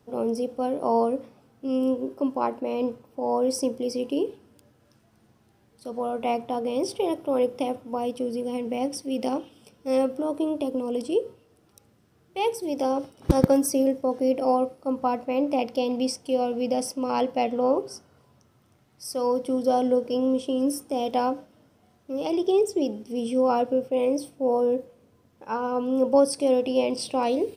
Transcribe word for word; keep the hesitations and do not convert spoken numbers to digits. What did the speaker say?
non-zipper or mm, compartment for simplicity. So protect against electronic theft by choosing handbags with a uh, blocking technology. Bags with a, a concealed pocket or compartment that can be secured with a small padlocks. So choose a locking machines that are elegance with visual preference for um, both security and style.